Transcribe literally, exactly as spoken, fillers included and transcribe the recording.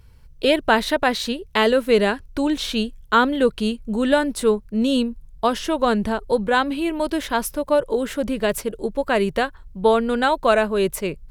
এর পাশাপাশি অ্যালোভেরা, তুলসী, আমলকি, গুলঞ্চ, নিম, অশ্বগন্ধা ও ব্রাহ্মীর মতো স্বাস্থ্যকর ঔষধি গাছের উপকারিতা বর্ণনাও করা হয়েছে।